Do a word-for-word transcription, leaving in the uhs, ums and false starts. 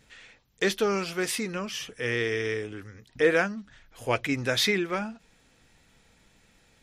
Estos vecinos eh, eran Joaquín da Silva,